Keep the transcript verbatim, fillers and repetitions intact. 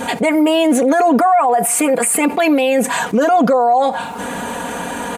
that means little girl. It sim- simply means little girl